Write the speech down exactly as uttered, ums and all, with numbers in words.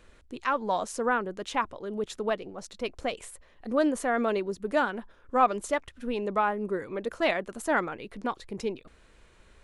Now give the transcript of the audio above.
The outlaws surrounded the chapel in which the wedding was to take place, and when the ceremony was begun, Robin stepped between the bride and groom and declared that the ceremony could not continue.